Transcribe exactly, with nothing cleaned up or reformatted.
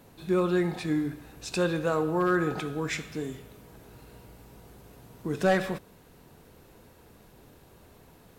building to study thy word and to worship thee. We're thankful